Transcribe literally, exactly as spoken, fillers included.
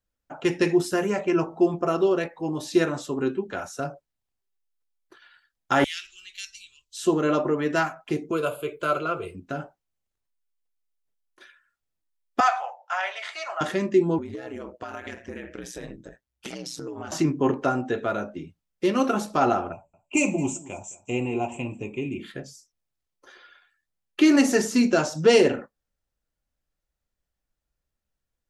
que te gustaría que los compradores conocieran sobre tu casa? ¿Hay algo negativo sobre la propiedad que pueda afectar la venta? Paco, a elegir un agente inmobiliario para que te represente, ¿qué es lo más importante para ti? En otras palabras, ¿qué buscas en el agente que eliges? ¿Qué necesitas ver